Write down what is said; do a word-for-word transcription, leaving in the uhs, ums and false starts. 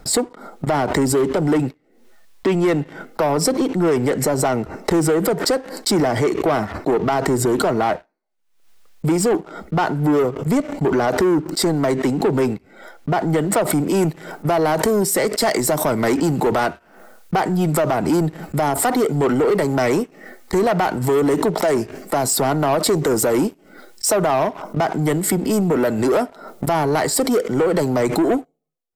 xúc và thế giới tâm linh. Tuy nhiên, có rất ít người nhận ra rằng thế giới vật chất chỉ là hệ quả của ba thế giới còn lại. Ví dụ, bạn vừa viết một lá thư trên máy tính của mình, bạn nhấn vào phím in và lá thư sẽ chạy ra khỏi máy in của bạn. Bạn nhìn vào bản in và phát hiện một lỗi đánh máy, thế là bạn vớ lấy cục tẩy và xóa nó trên tờ giấy. Sau đó, bạn nhấn phím in một lần nữa và lại xuất hiện lỗi đánh máy cũ.